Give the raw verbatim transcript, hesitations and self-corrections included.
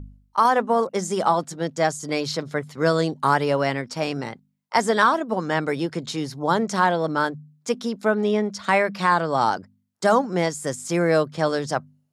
Audible is the ultimate destination for thrilling audio entertainment. As an Audible member, you could choose one title a month to keep from the entire catalog. Don't miss The Serial Killers of